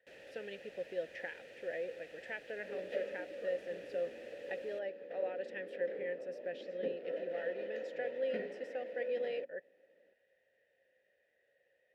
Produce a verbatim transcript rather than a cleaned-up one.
so many people feel trapped, right? Like we're trapped in our homes, we're trapped this. And so I feel like a lot of times for parents, especially if you've already been struggling to self-regulate or